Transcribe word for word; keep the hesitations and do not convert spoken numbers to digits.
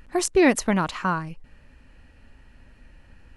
Her spirits were not high.